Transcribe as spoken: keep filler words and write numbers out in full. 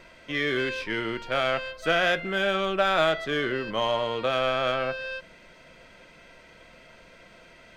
You shoot her, said Milda to Mulder.